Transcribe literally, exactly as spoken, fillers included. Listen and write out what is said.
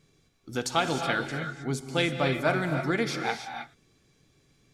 The title character was played by veteran British actor